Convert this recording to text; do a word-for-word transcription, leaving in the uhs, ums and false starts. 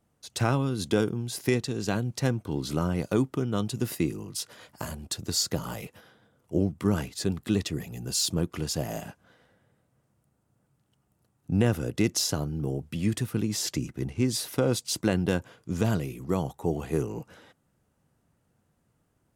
Towers, domes, theatres, and temples lie open unto the fields and to the sky, all bright and glittering in the smokeless air. Never did sun more beautifully steep in his first splendour valley, rock, or hill.